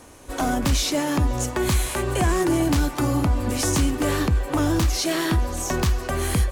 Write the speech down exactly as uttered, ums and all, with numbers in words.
Обещать я не могу, без тебя молчать.